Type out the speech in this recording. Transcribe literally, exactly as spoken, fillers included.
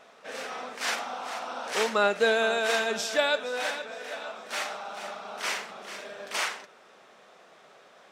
اومده شب